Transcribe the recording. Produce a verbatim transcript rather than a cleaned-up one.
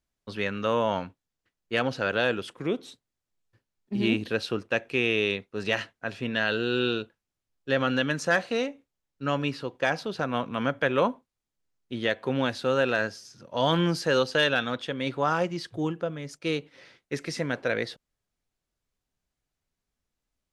viendo, íbamos a ver la de los Croods. Y uh-huh. resulta que, pues ya, al final le mandé mensaje, no me hizo caso, o sea, no, no me peló. Y ya como eso de las once, doce de la noche me dijo, ay, discúlpame, es que, es que se me atravesó